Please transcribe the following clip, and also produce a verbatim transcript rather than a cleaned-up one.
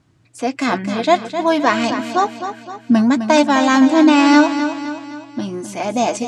sẽ cảm thấy rất vui và hạnh phúc. Mình bắt tay vào làm thôi nào. Mình sẽ để